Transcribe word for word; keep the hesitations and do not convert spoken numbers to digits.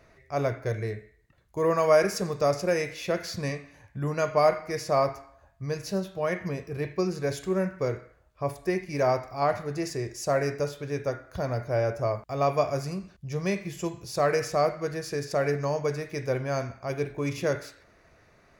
अलग कर ले। कोरोना वायरस से मुतासरा एक शख्स ने लूना पार्क के साथ मिल्सन्स पॉइंट में रिपल्स रेस्टोरेंट पर हफ्ते की रात आठ बजे से साढ़े दस बजे तक खाना खाया था। अलावा अजीम जुमे की सुबह साढ़े सात बजे से साढ़े नौ बजे के दरमियान अगर कोई शख्स